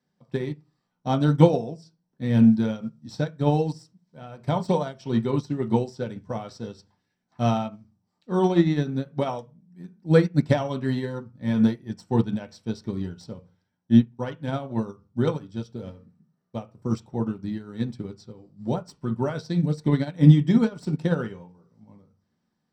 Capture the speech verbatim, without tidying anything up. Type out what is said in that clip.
update on their goals. And um, you set goals. Uh, council actually goes through a goal-setting process um, early in, the, well, late in the calendar year, and they, it's for the next fiscal year. So right now we're really just uh, about the first quarter of the year into it. So what's progressing, what's going on? And you do have some carryover. I want to